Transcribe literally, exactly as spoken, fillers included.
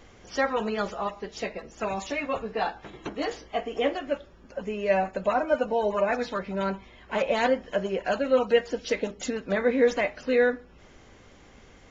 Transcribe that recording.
several meals off the chicken. So I'll show you what we've got. This, at the end of the the uh, the bottom of the bowl that I was working on, I added the other little bits of chicken to, remember here's that clear